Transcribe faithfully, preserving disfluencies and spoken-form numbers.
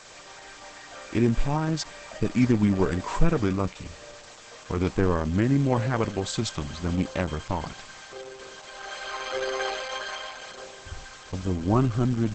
It implies that either we were incredibly lucky, or that there are many more habitable systems than we ever thought. Of the one hundred